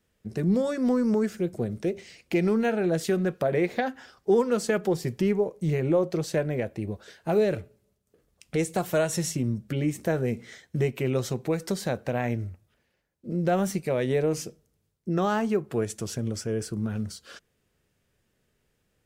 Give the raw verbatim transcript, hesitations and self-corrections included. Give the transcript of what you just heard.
Muy, muy, muy frecuente que en una relación de pareja uno sea positivo y el otro sea negativo. A ver, esta frase simplista de, de que los opuestos se atraen. Damas y caballeros, no hay opuestos en los seres humanos.